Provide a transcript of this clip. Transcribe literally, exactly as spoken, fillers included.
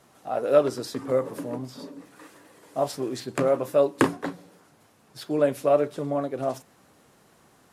Uh, that was a superb performance. Absolutely superb. I felt the scoreline flattered Kilmarnock at half.